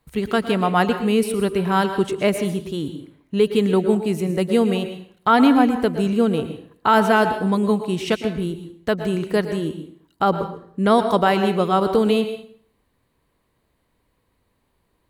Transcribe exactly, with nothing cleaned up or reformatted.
افریقہ کے ممالک میں صورتحال کچھ ایسی ہی تھی، لیکن لوگوں کی زندگیوں میں آنے والی تبدیلیوں نے آزاد امنگوں کی شکل بھی تبدیل کر دی۔ اب نو قبائلی بغاوتوں نے